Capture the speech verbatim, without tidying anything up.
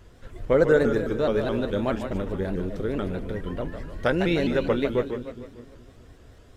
பழுதடைந்திருக்குதோ அதெல்லாம் வந்து டெமாலிஷ் பண்ணக்கூடிய அந்த உத்தரவை நாங்கள் பெற்றுக்கின்றோம். தன்மை என்ற பள்ளிக்கூடம்